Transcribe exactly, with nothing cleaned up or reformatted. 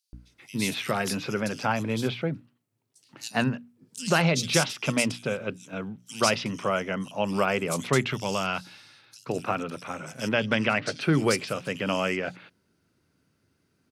in the Australian sort of entertainment industry. And they had just commenced a, a, a racing program on radio, on three R R R, called Punter to Punter. And they'd been going for two weeks, I think, and I uh,